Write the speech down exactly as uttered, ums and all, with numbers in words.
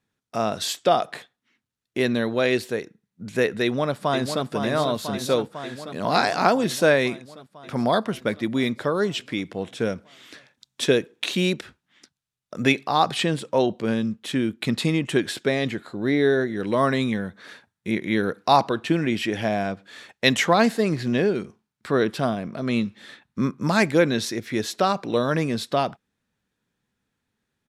uh, stuck in their ways. They they, they want to find something find else. Find and so, you know, I, I would say from our perspective, we encourage people to to keep the options open to continue to expand your career, your learning, your your opportunities you have, and try things new for a time. I mean, my goodness, if you stop learning and stop